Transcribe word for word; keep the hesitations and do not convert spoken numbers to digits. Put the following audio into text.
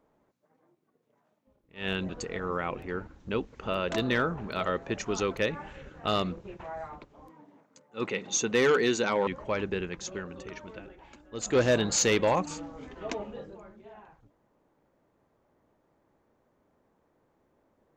And it's error out here. Nope, uh, didn't error. Our pitch was okay. Um, okay, so there is our do quite a bit of experimentation with that. Let's go ahead and save off.